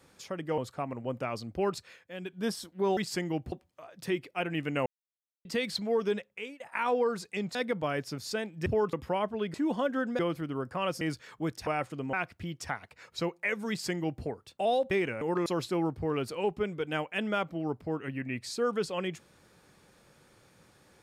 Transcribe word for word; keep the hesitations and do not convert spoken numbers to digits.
try to go most common one thousand ports, and this will every single uh, take, I don't even know. It takes more than eight hours and megabytes of sent ports to properly two hundred go through the reconnaissance with after the T A C P T A C. So every single port. All data in order are still reported as open, but now Nmap will report a unique service on each